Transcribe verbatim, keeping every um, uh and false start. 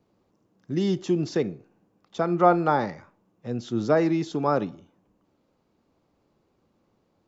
Lee Choon Seng, Chandran Nair, and Suzairhe Sumari.